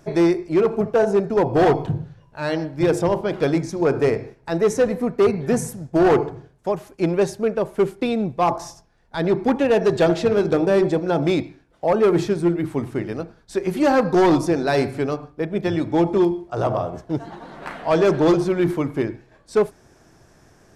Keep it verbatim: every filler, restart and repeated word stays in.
They, you know, put us into a boat, and there are some of my colleagues who were there, and they said, if you take this boat for investment of fifteen bucks and you put it at the junction where Ganga and Jamuna meet, all your wishes will be fulfilled, you know. So if you have goals in life, you know, let me tell you, go to Allahabad. All your goals will be fulfilled. So